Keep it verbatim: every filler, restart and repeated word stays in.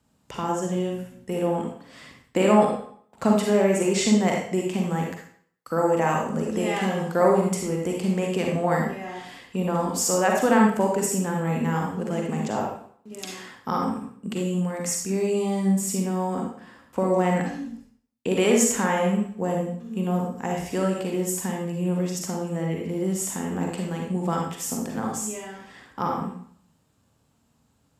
positive. They don't they don't come to the realization that they can like grow it out. Like they yeah. can grow into it. They can make it more. Yeah. You know, so that's what I'm focusing on right now with like my job. Yeah. Um, gaining more experience, you know, for when it is time, when, you know, I feel like it is time, the universe is telling me that it, it is time, I can like move on to something else. Yeah. Um,